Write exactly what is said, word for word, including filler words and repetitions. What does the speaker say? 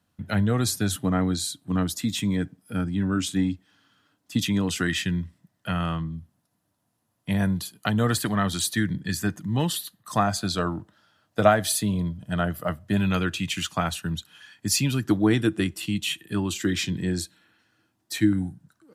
I noticed this when I was when I was teaching at uh, the university, teaching illustration, um, and I noticed it when I was a student. Is that most classes are that I've seen, and I've I've been in other teachers' classrooms. It seems like the way that they teach illustration is to